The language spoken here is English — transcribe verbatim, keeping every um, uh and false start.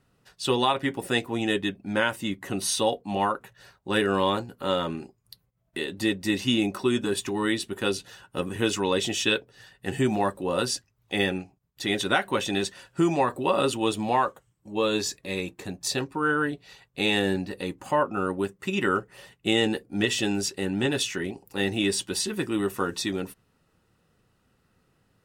So a lot of people think, well, you know, did Matthew consult Mark later on? Um, did did he include those stories because of his relationship and who Mark was? And to answer that question is, who Mark was, was Mark was a contemporary and a partner with Peter in missions and ministry, and he is specifically referred to in